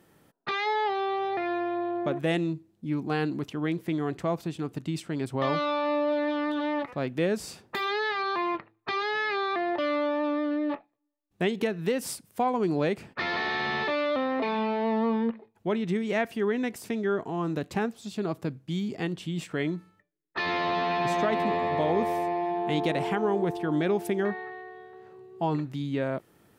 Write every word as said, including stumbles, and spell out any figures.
But then you land with your ring finger on twelfth position of the D string as well. Like this. Then you get this following lick. What do you do? You have your index finger on the tenth position of the B and G string. You strike them both, and you get a hammer on with your middle finger on the uh,